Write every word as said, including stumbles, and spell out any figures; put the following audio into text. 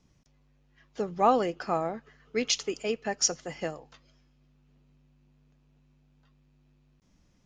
The Raleigh car reached the apex of the hill.